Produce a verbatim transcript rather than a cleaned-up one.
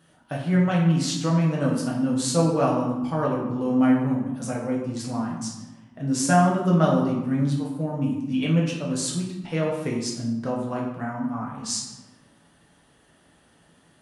I hear my niece strumming the notes I know so well in the parlor below my room as I write these lines, and the sound of the melody brings before me the image of a sweet pale face and dove-like brown eyes.